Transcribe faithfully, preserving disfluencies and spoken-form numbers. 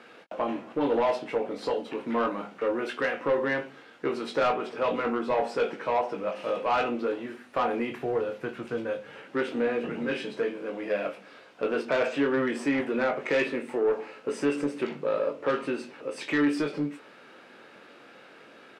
I'm one of the loss control consultants with MERMA, our risk grant program. It was established to help members offset the cost of, of items that you find a need for that fits within that risk management mission statement that we have. Uh, this past year we received an application for assistance to uh, purchase a security system.